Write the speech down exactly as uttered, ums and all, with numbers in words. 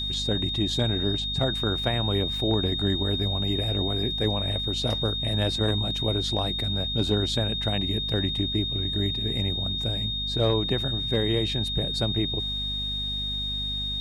There's thirty-two senators. It's hard for a family of four to agree where they want to eat at or what they want to have for supper, and that's very much what it's like in the Missouri Senate, trying to get thirty-two people to agree to any one thing. So different variations. Some people